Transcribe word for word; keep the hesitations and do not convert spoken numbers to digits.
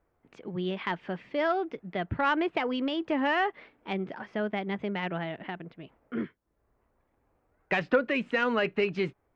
we have fulfilled the promise that we made to her, and so that nothing bad will ha happen to me. Guys, don't they sound like they just